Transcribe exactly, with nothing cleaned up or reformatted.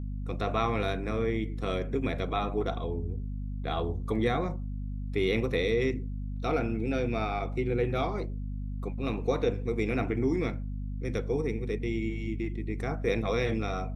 Còn Tà Bao là nơi thờ Đức Mẹ Tà Bao của đạo đạo Công giáo á, thì em có thể, đó là những nơi mà khi lên đó ấy, cũng là một quá trình, bởi vì nó nằm trên núi mà, nên Tà Cú thì em có thể đi đi đi, đi cáp. Thì anh hỏi em là